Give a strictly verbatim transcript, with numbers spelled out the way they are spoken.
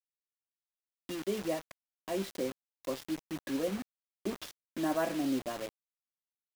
Ideiak haize josi zituen huts nabarmenik gabe.